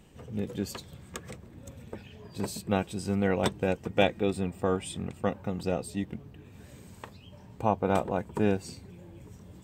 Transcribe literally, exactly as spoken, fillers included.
and it just just notches in there like that. The back goes in first and the front comes out, so you can pop it out like this.